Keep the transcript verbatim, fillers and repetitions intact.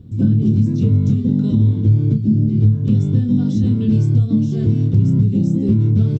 Panie list dziewczynko, jestem waszym listonoszem. Listy, listy, wam